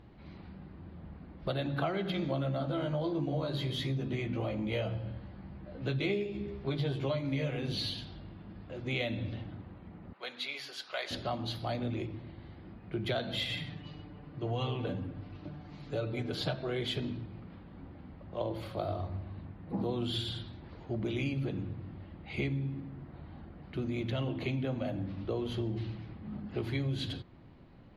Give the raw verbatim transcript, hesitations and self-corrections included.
but encouraging one another, and all the more as you see the day drawing near. The day which is drawing near is the end, when Jesus Christ comes finally to judge the world, and there'll be the separation of uh, those who believe in Him to the eternal kingdom and those who refused